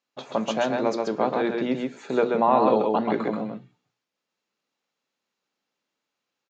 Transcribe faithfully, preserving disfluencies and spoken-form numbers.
von Chandlers Privatdetektiv Philip Marlowe angekommen.